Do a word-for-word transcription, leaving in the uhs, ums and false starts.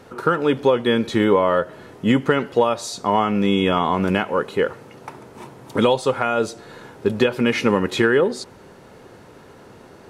Currently plugged into our Uprint Plus on the uh, on the network here. It also has the definition of our materials.